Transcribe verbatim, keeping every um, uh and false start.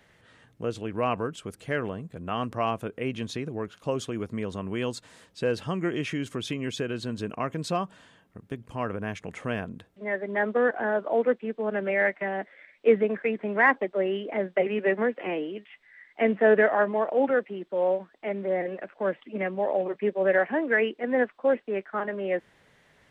Leslie Roberts with CareLink, a nonprofit agency that works closely with Meals on Wheels, says hunger issues for senior citizens in Arkansas are a big part of a national trend. You know, the number of older people in America is increasing rapidly as baby boomers age. And so there are more older people, and then, of course, you know, more older people that are hungry. And then, of course, the economy is